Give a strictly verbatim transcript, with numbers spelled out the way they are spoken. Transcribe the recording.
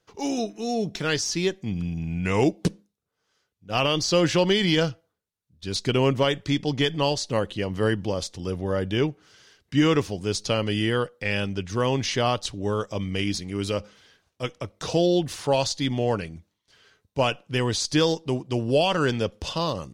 Ooh, ooh, can I see it? Nope. Not on social media. Just going to invite people getting all snarky. I'm very blessed to live where I do. Beautiful this time of year, and the drone shots were amazing. It was a, a, a cold, frosty morning, but there was still the, the water in the pond